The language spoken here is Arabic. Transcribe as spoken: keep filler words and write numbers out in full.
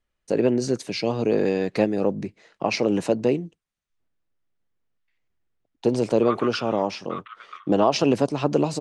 تقريبا نزلت في شهر آه، كام يا ربي، عشرة اللي فات باين. تنزل تقريبا كل شهر عشرة. من عشرة اللي فات لحد اللحظة